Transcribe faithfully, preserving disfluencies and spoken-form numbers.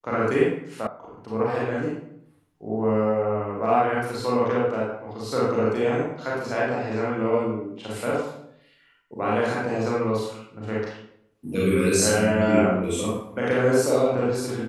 كاراتيه، فكنت بروح النادي وبلعب هناك في الصالة كده بتاعت مخصصة للكاراتيه يعني. خدت ساعتها الحزام اللي هو الشفاف، وبعدين خدت الحزام الأصفر أنا فاكر. ده بيبقى لسه في النادي آه برضه صح؟ ده كان لسه اه ده لسه في